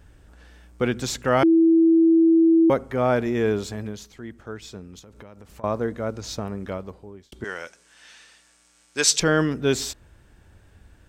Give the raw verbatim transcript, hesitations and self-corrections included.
But it describes what God is in his three persons of God the Father, God the Son, and God the Holy Spirit. This term, this